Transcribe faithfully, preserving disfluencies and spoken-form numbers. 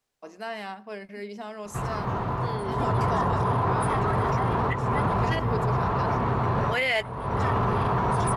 炒鸡蛋呀，或者是鱼香肉丝啊，嗯，然后炒完，然后这个是会做饭的。我也